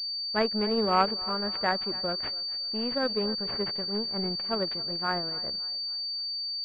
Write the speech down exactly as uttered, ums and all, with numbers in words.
Like many laws upon our statute books, these are being persistently and intelligently violated.